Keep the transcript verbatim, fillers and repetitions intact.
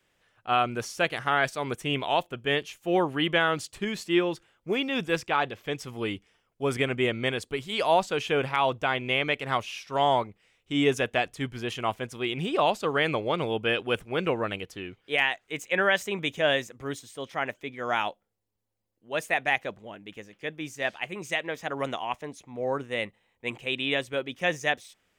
Um, the second highest on the team off the bench, four rebounds, two steals. We knew this guy defensively was going to be a menace, but he also showed how dynamic and how strong he is at that two position offensively, and he also ran the one a little bit with Wendell running a two. Yeah, it's interesting because Bruce is still trying to figure out what's that backup one, because it could be Zep. I think Zep knows how to run the offense more than, than K D does, but because Zep's